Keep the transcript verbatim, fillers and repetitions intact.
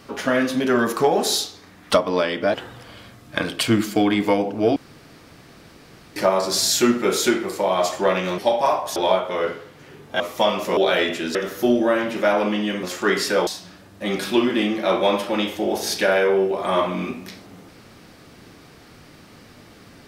Transmitter, of course, double A bat, and a two forty volt wall. Cars are super, super fast running on pop-ups, LiPo, and fun for all ages. A full range of aluminium three cells, including a one twenty-fourth scale um,